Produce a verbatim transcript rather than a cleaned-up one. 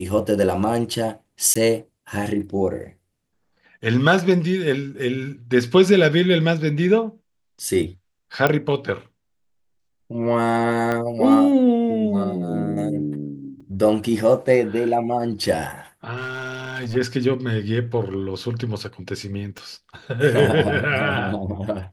Quijote de la Mancha, C, Harry Potter. El más vendido, el, el, después de la Biblia, el más vendido, Sí. Harry Potter. Guau, guau, guau. Uh. Don Quijote de la Mancha. Ay, es que yo me guié por los últimos acontecimientos.